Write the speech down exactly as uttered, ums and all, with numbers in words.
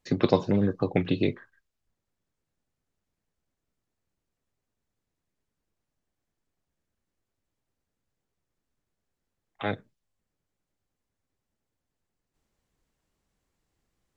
c'est potentiellement ultra compliqué. Ouais.